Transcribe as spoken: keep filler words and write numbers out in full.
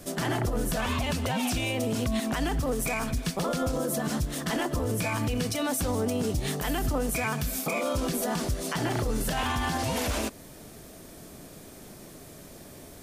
anakonza ebda mjini, anakonza oza, anakonza inuje masoni, anakonza oza, anakonza